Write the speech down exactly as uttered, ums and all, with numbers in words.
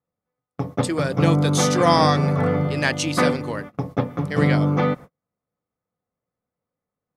to a note that's strong in that G seven chord. Here we go.